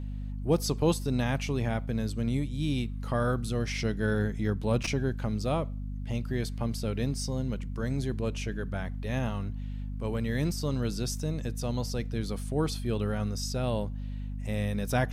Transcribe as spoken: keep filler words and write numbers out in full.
what's supposed to naturally happen is when you eat carbs or sugar, your blood sugar comes up, pancreas pumps out insulin, which brings your blood sugar back down. But when you're insulin resistant, it's almost like there's a force field around the cell, and it's actually